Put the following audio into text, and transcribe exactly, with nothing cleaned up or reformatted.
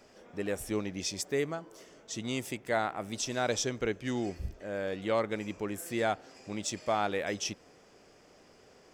delle azioni di sistema, significa avvicinare sempre più eh, gli organi di polizia municipale ai cittadini.